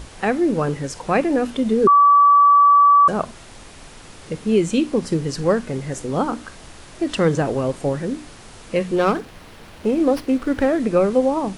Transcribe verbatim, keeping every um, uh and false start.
Everyone has quite enough to do. So, if he is equal to his work and his luck, it turns out well for him. If not, he must be prepared to go to the wall.